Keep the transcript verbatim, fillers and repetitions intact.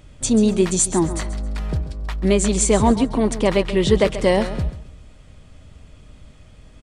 timide et distante. Mais il s'est rendu compte qu'avec le jeu d'acteur,